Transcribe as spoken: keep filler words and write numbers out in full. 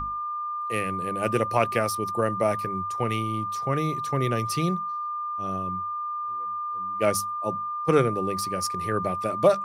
and and I did a podcast with Graham back in twenty twenty, twenty nineteen. Um, and, and you guys, I'll put it in the links. You guys can hear about that. But